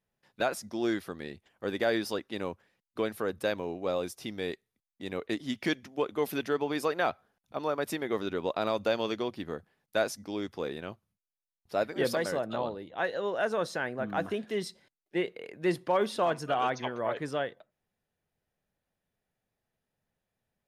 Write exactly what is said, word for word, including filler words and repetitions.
That's glue for me. Or the guy who's like, you know, going for a demo while his teammate, you know, it, he could what, go for the dribble, but he's like, no, I'm letting my teammate go for the dribble, and I'll demo the goalkeeper. That's glue play, you know. So I think yeah, basically like Nolly. I well, as I was saying, like mm. I think there's there, there's both sides of the argument, right? Because like.